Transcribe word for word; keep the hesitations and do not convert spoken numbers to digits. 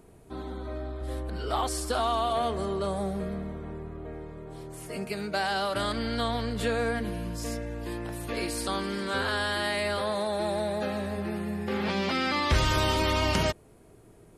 Lost all alone, thinking about unknown journeys I face on my own.